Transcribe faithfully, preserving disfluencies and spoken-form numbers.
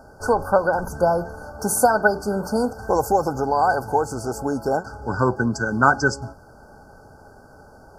program today to celebrate Juneteenth. Well, the fourth of July, of course, is this weekend. We're hoping to not just